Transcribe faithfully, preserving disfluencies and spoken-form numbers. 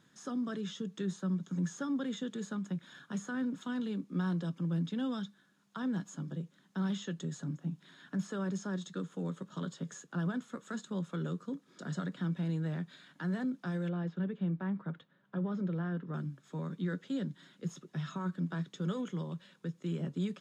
Somebody should do something. Somebody should do something. I finally manned up and went, you know what? I'm that somebody, and I should do something. And so I decided to go forward for politics. And I went, for, first of all, for local. I started campaigning there. And then I realised when I became bankrupt, I wasn't allowed to run for European. It's I harkened back to an old law with the uh, the U K